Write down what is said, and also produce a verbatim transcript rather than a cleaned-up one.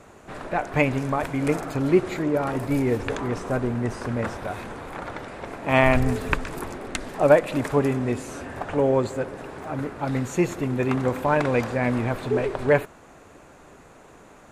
That painting might be linked to literary ideas that we're studying this semester. And I've actually put in this clause that I'm, I'm insisting that in your final exam you have to make reference